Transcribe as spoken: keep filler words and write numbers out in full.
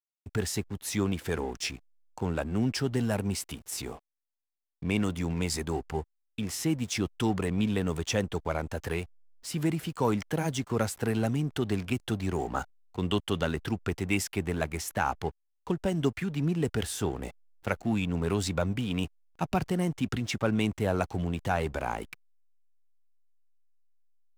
persecuzioni feroci, con l'annuncio dell'armistizio. Meno di un mese dopo, il sedici ottobre millenovecentoquarantatré, si verificò il tragico rastrellamento del ghetto di Roma, condotto dalle truppe tedesche della Gestapo, colpendo più di mille persone, fra cui numerosi bambini, appartenenti principalmente alla comunità ebraica.